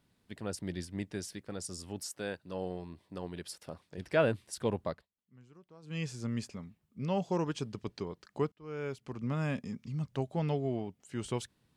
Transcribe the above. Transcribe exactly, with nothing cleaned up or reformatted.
Свикваме с миризмите, свикваме с звуците. Много, много ми липсва това. И така де, скоро пак. Между другото, аз винаги се замислям. Много хора обичат да пътуват, което е, според мен, има толкова много философски